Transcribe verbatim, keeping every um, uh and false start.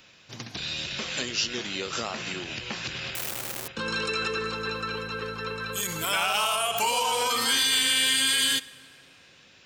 Engenharia Rádio.